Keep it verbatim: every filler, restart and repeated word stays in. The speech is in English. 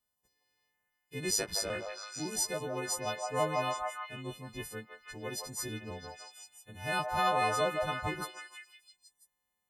In this episode, we'll discover what it's like growing up and looking different to what is considered normal, and how Carly has overcome people's